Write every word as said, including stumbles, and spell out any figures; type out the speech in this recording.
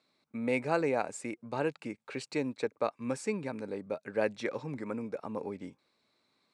ꯃꯦꯘꯥꯂꯌꯥ ꯑꯁꯤ ꯚꯥꯔꯠꯀꯤ ꯈ꯭ꯔꯤꯁꯇꯤꯌꯟ ꯆꯠꯄ ꯃꯁꯤꯡ ꯌꯥꯝꯅ ꯂꯩꯕ ꯔꯥꯖ꯭ꯌ ꯑꯍꯨꯝꯒꯤ ꯃꯅꯨꯡꯗ ꯑꯃ ꯑꯣꯏꯔꯤ꯫